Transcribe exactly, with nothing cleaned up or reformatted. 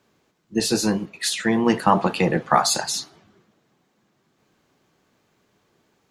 This is an extremely complicated process.